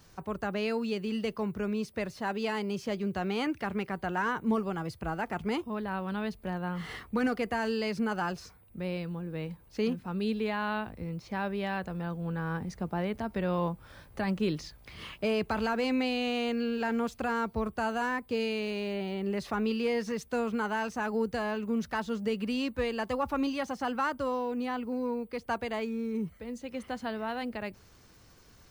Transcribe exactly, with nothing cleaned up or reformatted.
La portaveu i edil de Compromís per Xàbia en eixe ajuntament, Carme Català. Molt bona vesprada, Carme. Hola, bona vesprada. Bueno, què tal els Nadals? Bé, molt bé. Sí? En família, en Xàbia, també alguna escapadeta, però tranquils. Eh, parlàvem en la nostra portada que en les famílies estos Nadals ha hagut alguns casos de grip. La teua família s'ha salvat o n'hi ha algú que està per ahí? Pense que està salvada, encara